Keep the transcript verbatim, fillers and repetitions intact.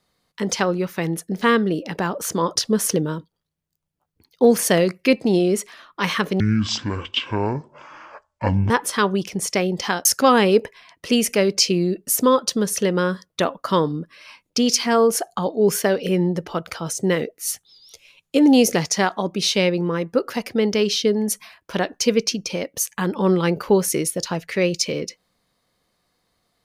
and tell your friends and family about Smart Muslimah. Also, good news, I have a newsletter. Um, That's how we can stay in touch. Subscribe, please go to smart muslimah dot com. Details are also in the podcast notes. In the newsletter, I'll be sharing my book recommendations, productivity tips, and online courses that I've created.